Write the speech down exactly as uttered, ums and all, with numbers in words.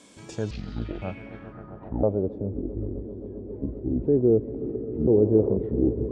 贴纸啊，到这个清楚，这个这我觉得很舒服。